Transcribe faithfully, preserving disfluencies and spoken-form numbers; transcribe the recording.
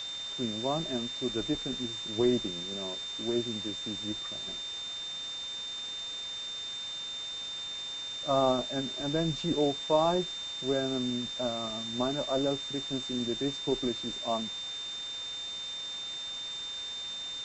between one and two, the difference is weighting, you know, weighting this is Z prime. Uh, and, and then G O five, when uh, minor allele frequency in the base population is on